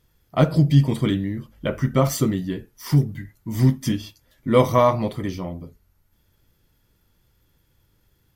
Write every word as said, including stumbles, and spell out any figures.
Accroupis contre les murs, la plupart sommeillaient, fourbus, voûtés, leurs armes entre les jambes.